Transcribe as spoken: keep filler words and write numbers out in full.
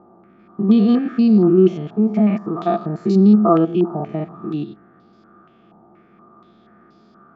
Leading free movies and free text to help consuming quality content free.